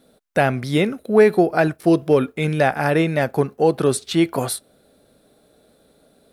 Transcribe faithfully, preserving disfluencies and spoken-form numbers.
También juego al fútbol en la arena con otros chicos.